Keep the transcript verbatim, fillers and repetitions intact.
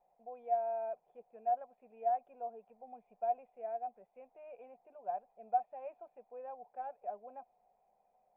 Voy a gestionar la posibilidad que los equipos municipales se hagan presentes en este lugar. En base a eso se pueda buscar algunas